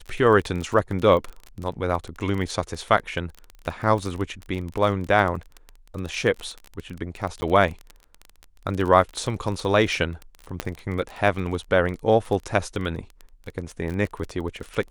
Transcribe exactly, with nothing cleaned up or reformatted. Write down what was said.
Puritans reckoned up, not without a gloomy satisfaction, the houses which had been blown down, and the ships which had been cast away, and derived some consolation from thinking that heaven was bearing awful testimony against the iniquity which afflicted